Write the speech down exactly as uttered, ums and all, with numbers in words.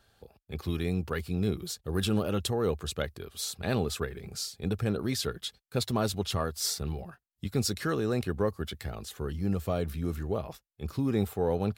including breaking news, original editorial perspectives, analyst ratings, independent research, customizable charts, and more. You can securely link your brokerage accounts for a unified view of your wealth, including four oh one